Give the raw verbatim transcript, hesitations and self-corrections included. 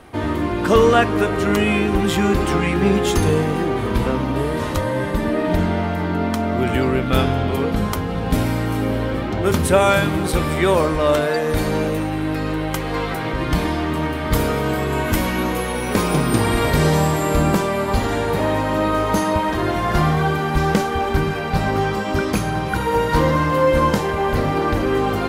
Collect the dreams you dream each day. Remember, will you remember the times of your life?